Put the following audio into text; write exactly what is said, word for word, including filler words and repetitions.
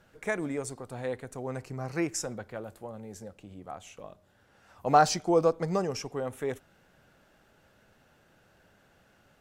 Kerüli azokat a helyeket, ahol neki már rég szembe kellett volna nézni a kihívással. A másik oldalt meg nagyon sok olyan férfi,